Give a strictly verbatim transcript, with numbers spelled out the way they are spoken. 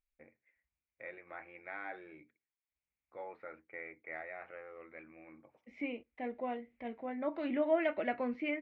el imaginar cosas que, que hay alrededor del mundo. Sí, tal cual, tal cual, ¿no? Y luego la, la conciencia